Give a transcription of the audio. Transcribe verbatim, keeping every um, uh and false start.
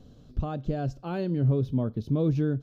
podcast. I am your host, Marcus Mosier.